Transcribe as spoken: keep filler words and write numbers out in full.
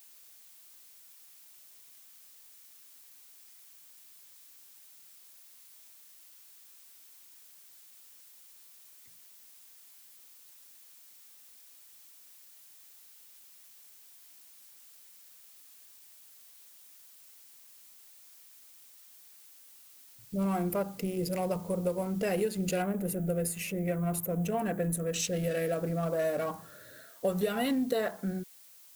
No, no, infatti sono d'accordo con te. Io sinceramente se dovessi scegliere una stagione penso che sceglierei la primavera. Ovviamente, mh,